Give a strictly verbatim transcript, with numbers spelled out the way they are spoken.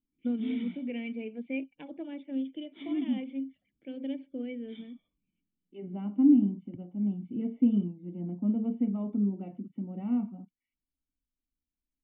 problema muito grande. Aí você automaticamente cria coragem para outras coisas, né? Exatamente, exatamente. E assim, Juliana, quando você volta no lugar que você morava,